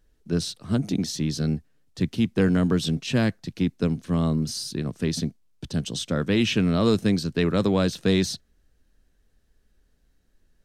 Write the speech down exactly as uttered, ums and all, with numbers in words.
this hunting season to keep their numbers in check, to keep them from, you know, facing potential starvation and other things that they would otherwise face.